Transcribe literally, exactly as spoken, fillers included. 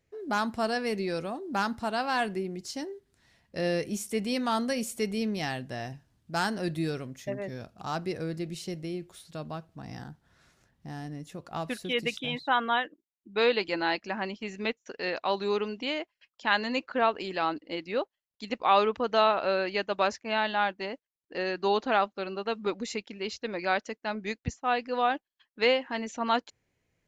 Ben para veriyorum. Ben para verdiğim için e, istediğim anda istediğim yerde. Ben ödüyorum Evet. çünkü. Abi öyle bir şey değil, kusura bakma ya. Yani çok absürt Türkiye'deki işler. insanlar böyle genellikle hani hizmet e, alıyorum diye kendini kral ilan ediyor. Gidip Avrupa'da e, ya da başka yerlerde e, doğu taraflarında da bu bu şekilde işlemiyor. Gerçekten büyük bir saygı var ve hani sanatçı